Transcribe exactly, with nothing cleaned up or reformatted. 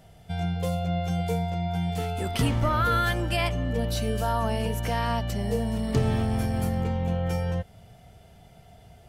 You'll keep on getting what you've always gotten.